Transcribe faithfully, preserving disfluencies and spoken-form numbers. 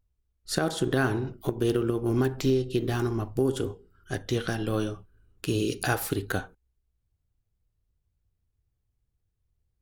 South Sudan obedo lobo ma tye ki dano maboco atika loyo ki Afrika.